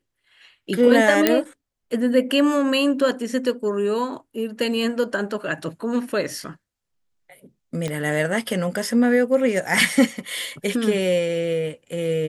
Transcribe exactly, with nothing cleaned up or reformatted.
Y Claro. cuéntame, ¿desde qué momento a ti se te ocurrió ir teniendo tantos gatos? ¿Cómo fue eso? Mira, la verdad es que nunca se me había ocurrido. Es Mm, que eh,